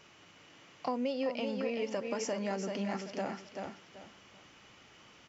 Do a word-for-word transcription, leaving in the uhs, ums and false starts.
or make you angry with the person you are looking after